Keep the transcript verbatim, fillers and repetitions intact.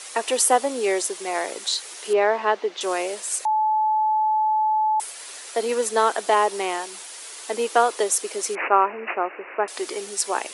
After seven years of marriage, Pierre had the joyous that he was not a bad man, and he felt this because he saw himself reflected in his wife.